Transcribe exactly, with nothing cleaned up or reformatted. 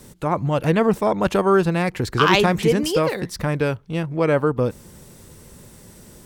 thought much. I never thought much of her as an actress because every I time she's in stuff, either. It's kind of, yeah, whatever, but...